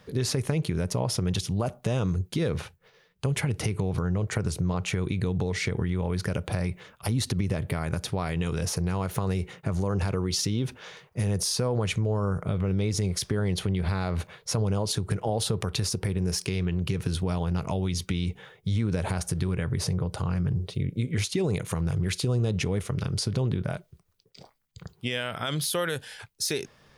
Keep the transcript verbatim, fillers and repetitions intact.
Just say thank you. That's awesome. And just let them give. Don't try to take over and don't try this macho ego bullshit where you always got to pay. I used to be that guy. That's why I know this. And now I finally have learned how to receive. And it's so much more of an amazing experience when you have someone else who can also participate in this game and give as well, and not always be you that has to do it every single time. And you, you're stealing it from them. You're stealing that joy from them. So don't do that. Yeah, I'm sort of say